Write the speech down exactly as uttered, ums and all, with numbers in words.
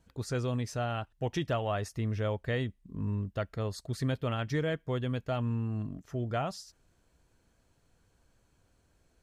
sezóny sa počítalo aj s tým, že OK, tak skúsime to na Gire, pôjdeme tam full gas.